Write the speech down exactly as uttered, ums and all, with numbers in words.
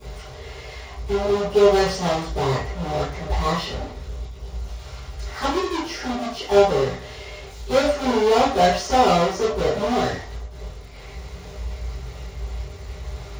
And we'll give ourselves back more compassion. How do we treat each other if we love ourselves a bit more?